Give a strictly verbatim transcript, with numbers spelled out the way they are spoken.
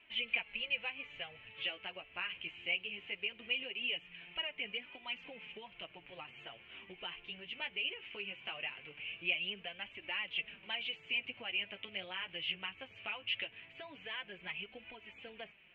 em Capina e Varrição. Já o Tágua Parque segue recebendo melhorias para atender com mais conforto a população. O parquinho de madeira foi restaurado. E ainda na cidade, mais de cento e quarenta toneladas de massa asfáltica são usadas na recomposição das